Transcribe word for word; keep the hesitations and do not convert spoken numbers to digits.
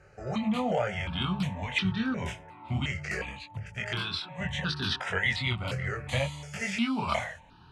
We know why you do what you do. We get it, because we're just as crazy about your pet as you are.